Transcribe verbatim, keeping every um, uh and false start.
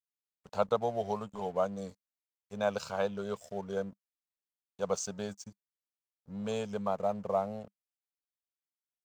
Bothata bo boholo ke hobane ena le kgaello e kgolo ya basebetsi, mme le marangrang